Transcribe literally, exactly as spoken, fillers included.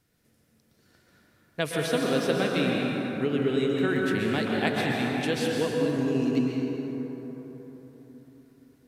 Now, for some of us, that might be really, really encouraging. It might actually be just what we need